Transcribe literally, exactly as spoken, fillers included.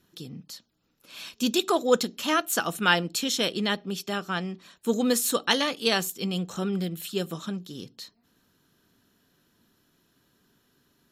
beginnt. Die dicke rote Kerze auf meinem Tisch erinnert mich daran, worum es zuallererst in den kommenden vier Wochen geht.